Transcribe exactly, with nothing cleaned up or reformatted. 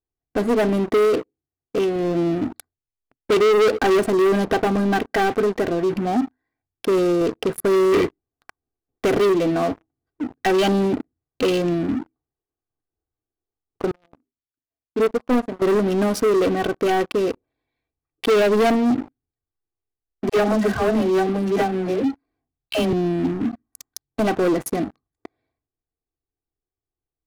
Básicamente, eh, Perú había salido de una etapa muy marcada por el terrorismo, que, que fue terrible, ¿no? Habían eh, como grupos como Sendero Luminoso y el M R T A que, que habían, digamos, dejado una idea muy grande en, en la población.